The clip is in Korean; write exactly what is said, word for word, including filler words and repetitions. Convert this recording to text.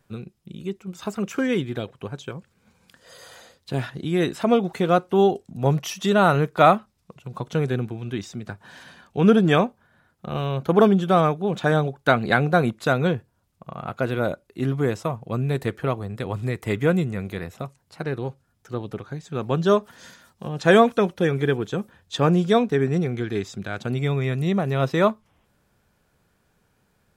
이게 좀 사상 초유의 일이라고도 하죠. 자, 이게 삼월 국회가 또 멈추지는 않을까 좀 걱정이 되는 부분도 있습니다. 오늘은요, 어, 더불어민주당하고 자유한국당 양당 입장을 어, 아까 제가 일부에서 원내 대표라고 했는데 원내 대변인 연결해서 차례로 들어보도록 하겠습니다. 먼저 어, 자유한국당부터 연결해보죠. 전희경 대변인 연결되어 있습니다. 전희경 의원님 안녕하세요.